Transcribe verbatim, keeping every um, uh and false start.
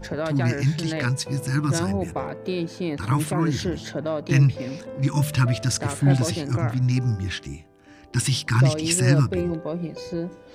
扯到驾驶室内，然后把电线从驾驶室扯到电瓶。Wie oft habe ich das Gefühl, dass ich irgendwie neben mir stehe, dass ich gar nicht ich selber bin.